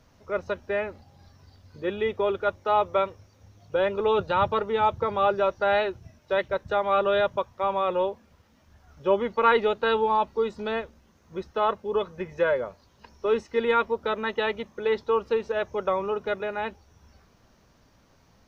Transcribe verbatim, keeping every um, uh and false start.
कर सकते हैं। दिल्ली, कोलकाता, बेंगलोर, जहाँ पर भी आपका माल जाता है, चाहे कच्चा माल हो या पक्का माल हो, जो भी प्राइस होता है वो आपको इसमें विस्तार पूर्वक दिख जाएगा। तो इसके लिए आपको करना क्या है कि प्ले स्टोर से इस ऐप को डाउनलोड कर लेना है।